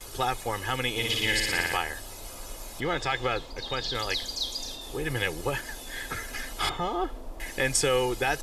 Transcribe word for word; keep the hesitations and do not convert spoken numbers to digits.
platform, how many engineers can I fire? You want to talk about a question of like, wait a minute, what? Huh? And so that's